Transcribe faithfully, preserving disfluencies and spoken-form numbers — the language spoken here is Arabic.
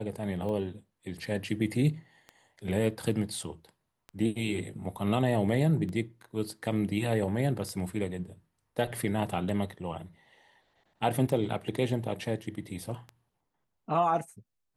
حاجة تانية اللي هو ال- الشات جي بي تي، اللي هي خدمة الصوت. دي مقننة يوميا، بيديك جزء كام دقيقة يوميا بس مفيدة جدا، تكفي انها تعلمك اللغة يعني. عارف انت الابلكيشن بتاع شات جي بي تي صح؟ اه عارفه.